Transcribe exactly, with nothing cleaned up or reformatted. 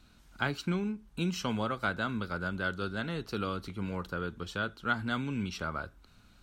اکنون این شما را قدم به قدم در دادن اطلاعاتی که مرتبط باشد راهنمون می شود.